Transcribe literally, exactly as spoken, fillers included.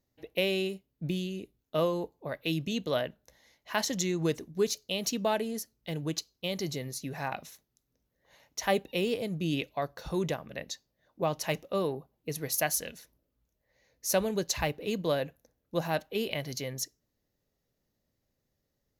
A, B, O, or A B blood has to do with which antibodies and which antigens you have. Type A and B are codominant, while type O is recessive. Someone with type A blood will have A antigens